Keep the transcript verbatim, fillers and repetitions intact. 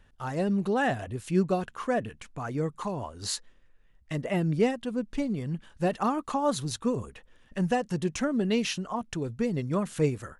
I am glad if you got credit by your cause, and am yet of opinion that our cause was good, and that the determination ought to have been in your favour.